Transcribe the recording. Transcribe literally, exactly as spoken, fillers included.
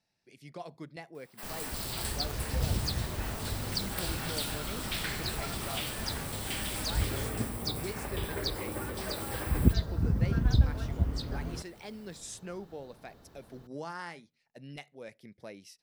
But if you've got a good network in place, well, people with more money can pay well. The wisdom of the game, the people that they can pass you on to, like it's an endless snowball effect of why a network in place